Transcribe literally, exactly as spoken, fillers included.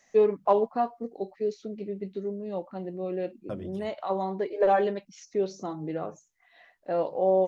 diyorum avukatlık okuyorsun gibi bir durumu yok. Hani böyle Tabii ki. ne alanda ilerlemek istiyorsan biraz e, o